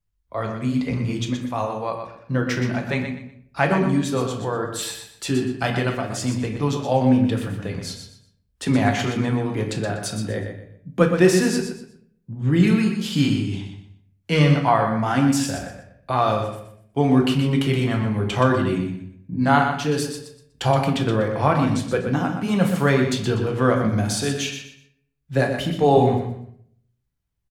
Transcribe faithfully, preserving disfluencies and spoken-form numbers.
our lead engagement follow-up, nurturing. I think I don't use those words to identify the same thing. Those all mean different things to me, actually. Maybe we'll get to that someday. But this is really key in our mindset of when we're communicating and when we're targeting, not just talking to the right audience, but not being afraid to deliver a message that people